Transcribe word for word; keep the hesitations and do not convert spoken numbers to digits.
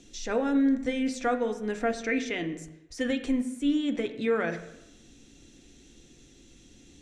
show them the struggles and the frustrations so they can see that you're a